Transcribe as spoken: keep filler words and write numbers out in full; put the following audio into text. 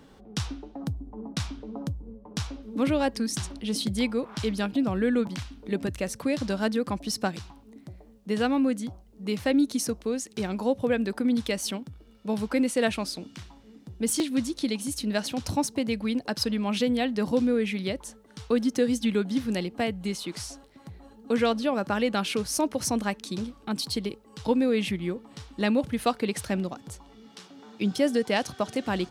Bonjour à tous, je suis Diego et bienvenue dans Le Lobby, le podcast queer de Radio Campus Paris. Des amants maudits, des familles qui s'opposent et un gros problème de communication, bon vous connaissez la chanson. Mais si je vous dis qu'il existe une version transpédéguine absolument géniale de Roméo et Juliette, auditeuriste du Lobby, vous n'allez pas être déçus. Aujourd'hui, on va parler d'un show cent pour cent drag king, intitulé Roméo et Julio, l'amour plus fort que l'extrême droite. Une pièce de théâtre portée par les